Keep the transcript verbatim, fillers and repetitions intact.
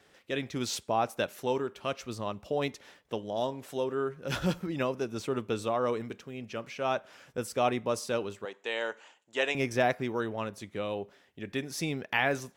getting to his spots. That floater touch was on point. The long floater, you know, the, the sort of bizarro in-between jump shot that Scotty busts out was right there. Getting exactly where he wanted to go. You know, didn't seem as